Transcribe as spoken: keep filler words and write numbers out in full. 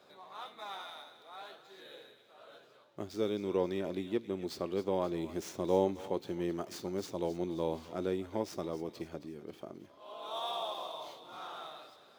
محضر نورانی علی بن موسی الرضا علیه السلام، فاطمه معصومه سلام الله علیها صلواتی هدیه بفرمایید.